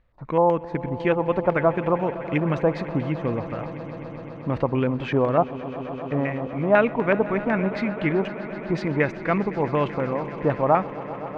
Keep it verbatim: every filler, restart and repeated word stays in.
της επιτυχίας, οπότε κατά κάποιο τρόπο ήδη μας τα έχεις εξηγήσει όλα αυτά με αυτά που λέμε τόση ώρα. Ε, μια άλλη κουβέντα που έχει ανοίξει κυρίως και συνδυαστικά με το ποδόσφαιρο, διαφορά